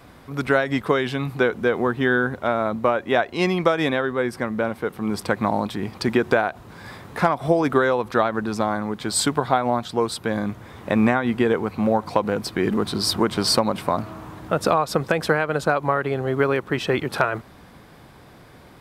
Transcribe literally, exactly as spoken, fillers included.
the drag equation that, that we're here, uh, but yeah, anybody and everybody's going to benefit from this technology to get that kind of holy grail of driver design, which is super high launch, low spin, and now you get it with more club head speed, which is which is so much fun. That's awesome. Thanks for having us out, Marty, and we really appreciate your time.